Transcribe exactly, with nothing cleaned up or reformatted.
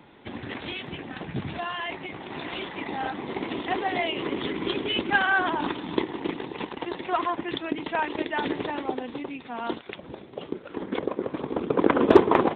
This is what happens when you try and go down the hill on a diddy car.